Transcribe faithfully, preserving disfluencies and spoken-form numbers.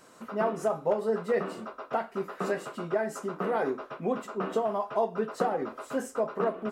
miał za Boże dzieci. Takich w chrześcijańskim kraju łódź uczono obyczaju. Wszystko propustkował.